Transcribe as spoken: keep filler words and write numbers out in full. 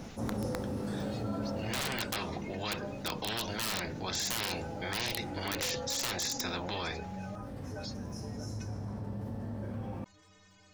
None of what the old man was saying made much sense to the boy.